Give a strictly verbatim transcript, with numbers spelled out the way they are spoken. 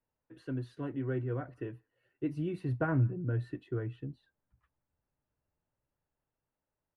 gypsum is slightly radioactive, its use is banned in most situations.